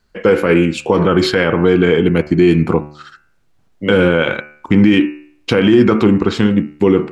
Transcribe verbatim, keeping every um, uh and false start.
te fai squadra riserve e le, le metti dentro. Eh, quindi cioè, lì hai dato l'impressione di voler